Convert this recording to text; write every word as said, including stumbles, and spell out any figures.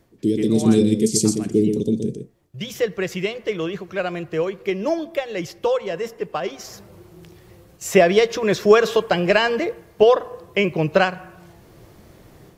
tú ya tengas una idea de que ese es el punto importante. Dice el presidente, y lo dijo claramente hoy, que nunca en la historia de este país se había hecho un esfuerzo tan grande por encontrar